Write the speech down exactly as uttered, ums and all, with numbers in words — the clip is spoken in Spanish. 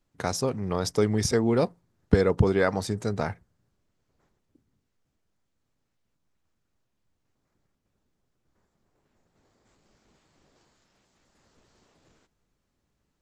Caso, no estoy muy seguro, pero podríamos intentar.